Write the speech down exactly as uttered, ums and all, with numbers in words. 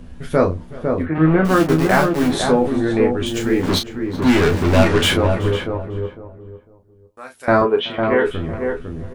Fellow, fellow. You can remember that the apple you stole from your neighbor's tree was clearer than that which fell from it. I found that she cared for me.